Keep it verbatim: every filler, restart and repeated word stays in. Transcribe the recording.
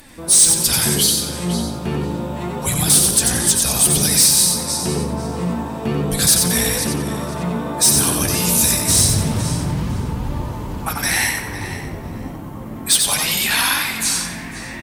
Sometimes we must return to those places because a man is not what he thinks. A man is what he hides.